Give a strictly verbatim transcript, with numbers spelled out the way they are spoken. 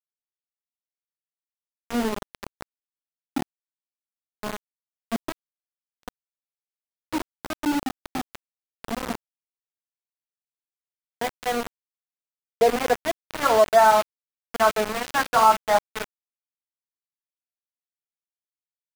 They made a big deal about, you know, they made that dog after